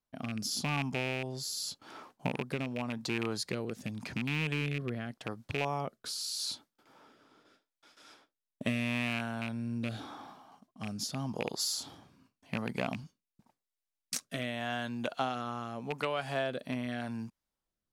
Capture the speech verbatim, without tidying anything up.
ensembles. What we're going to want to do is go within community, reactor blocks, and ensembles. Here we go. And uh, we'll go ahead and